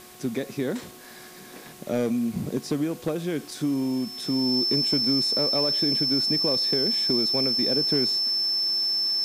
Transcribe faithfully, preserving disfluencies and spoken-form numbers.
to get here. Um, it's a real pleasure to to introduce. I'll, I'll actually introduce Nikolaus Hirsch, who is one of the editors